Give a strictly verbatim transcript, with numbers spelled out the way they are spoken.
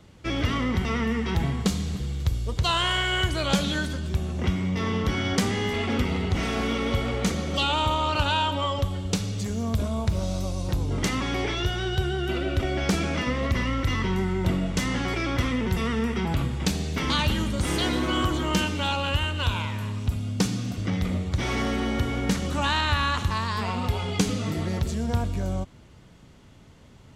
The things that I used to do, Lord, I won't do no more. I used to sit around you and darling, I cry, baby, do not go.